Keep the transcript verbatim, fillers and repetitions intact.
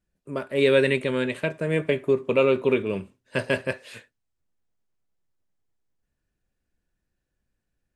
Va- ella va a tener que manejar también para incorporarlo al currículum.